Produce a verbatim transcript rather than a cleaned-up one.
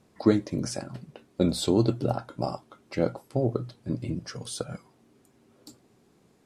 grating sound and saw the black mark jerk forward an inch or so.